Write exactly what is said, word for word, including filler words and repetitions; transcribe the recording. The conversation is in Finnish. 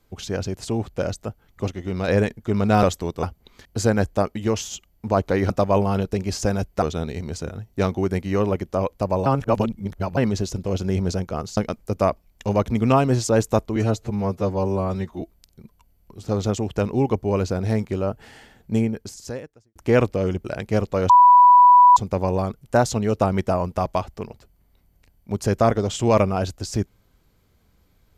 siitä suhteesta, koska kyllä mä, kyllä mä näen sen, että jos vaikka ihan tavallaan jotenkin sen, että toisen ihmiseen, ja on kuitenkin jollakin ta- tavallaan naimisissa toisen ihmisen kanssa. Tätä on vaikka niin naimisissa ei sattu ihastumaan tavallaan niin sellaisen suhteen ulkopuoliseen henkilöön, niin se, että kertoo ylipäätään, kertoo jos on tavallaan, tässä on jotain, mitä on tapahtunut. Mutta se ei tarkoita suoranaisesti sitä,